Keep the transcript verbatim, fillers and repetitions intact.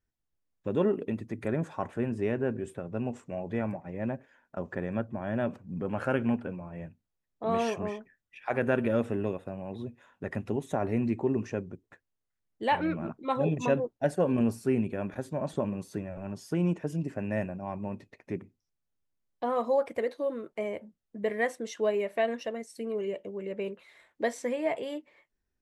فدول انت بتتكلمي في حرفين زيادة بيستخدموا في مواضيع معينة او كلمات معينة بمخارج نطق معينة. اه، مش مش اه. مش حاجة دارجة قوي في اللغة، فاهم قصدي؟ لكن تبص على الهندي كله مشبك. لا، يعني ما م- ما هو كمان ما مشبك هو أسوأ من الصيني، كمان بحس انه أسوأ من الصيني. يعني الصيني تحس انت فنانة نوعا ما وانت بتكتبي. اه، هو كتابتهم آه بالرسم شوية فعلا شبه الصيني واليا- والياباني. بس هي ايه،